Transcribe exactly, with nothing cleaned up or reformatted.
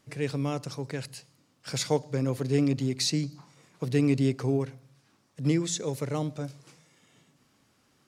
ik regelmatig ook echt geschokt ben over dingen die ik zie of dingen die ik hoor. Het nieuws over rampen.